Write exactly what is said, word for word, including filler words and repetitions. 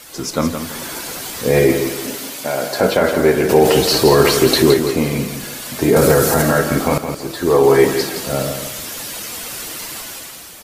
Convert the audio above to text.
system, a uh, touch-activated voltage source, the two eighteen, the other primary component was the two oh eight uh,